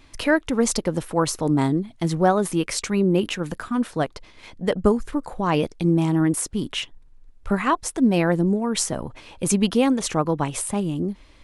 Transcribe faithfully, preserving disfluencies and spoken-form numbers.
Characteristic of the forceful men, as well as the extreme nature of the conflict, that both were quiet in manner and speech. Perhaps the mayor the more so, as he began the struggle by saying,